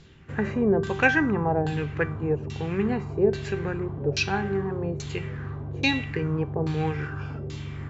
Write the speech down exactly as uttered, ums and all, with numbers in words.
Афина, покажи мне моральную поддержку. У меня сердце болит, душа не на месте. Чем ты не поможешь?